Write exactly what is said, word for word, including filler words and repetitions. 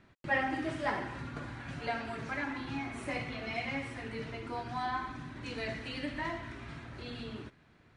¿Para ti qué es glamour? Glamour para mí es ser quien eres, sentirte cómoda, divertirte y